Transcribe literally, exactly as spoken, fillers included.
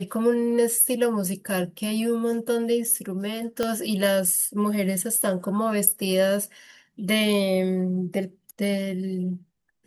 como un estilo musical que hay un montón de instrumentos y las mujeres están como vestidas de, del, del